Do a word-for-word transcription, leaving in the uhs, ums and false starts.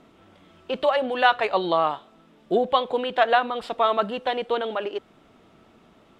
Ito ay mula kay Allah, upang kumita lamang sa pamamagitan nito ng maliit